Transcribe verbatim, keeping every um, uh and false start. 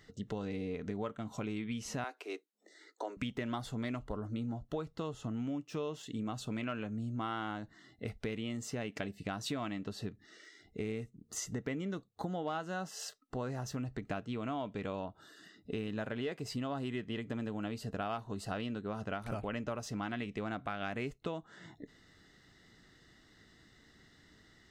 tipo de, de Work and Holiday Visa que compiten más o menos por los mismos puestos, son muchos y más o menos la misma experiencia y calificación. Entonces, eh, dependiendo cómo vayas, podés hacer una expectativa o no, pero eh, la realidad es que si no vas a ir directamente con una visa de trabajo y sabiendo que vas a trabajar claro. cuarenta horas semanales y que te van a pagar esto...